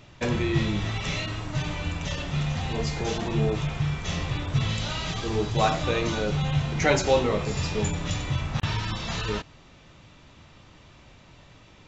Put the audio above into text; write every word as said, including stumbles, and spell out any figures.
and the what's called the little the little black thing, the, the transponder I think it's called.